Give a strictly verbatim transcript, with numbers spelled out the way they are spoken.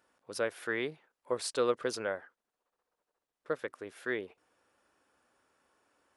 Was I free or still a prisoner? Perfectly free.